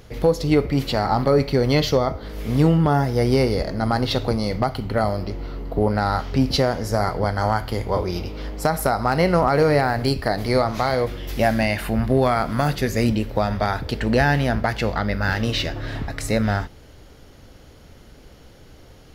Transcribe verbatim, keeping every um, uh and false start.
Post hiyo picha ambayo ikionyeshwa nyuma ya yeye, na maanisha kwenye background kuna picha za wanawake wawili. Sasa maneno aliyoyaandika ndiyo ambayo yamefumbua macho zaidi kwamba kitu gani ambacho amemaanisha akisema